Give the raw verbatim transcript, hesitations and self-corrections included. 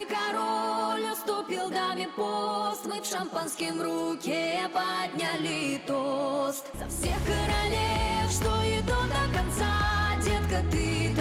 Король уступил даме пост, мы к шампанским в руке подняли тост. За всех королев, что идут до конца, детка, ты